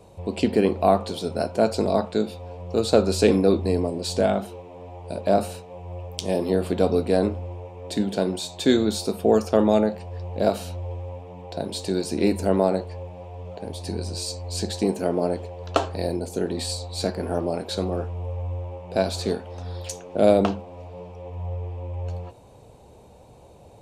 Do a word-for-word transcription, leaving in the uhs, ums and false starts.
we'll keep getting octaves of that. That's an octave. Those have the same note name on the staff, uh, F. And here if we double again, two times two is the fourth harmonic, F times two is the eighth harmonic, times two is the sixteenth harmonic, and the thirty-second harmonic somewhere past here. Um,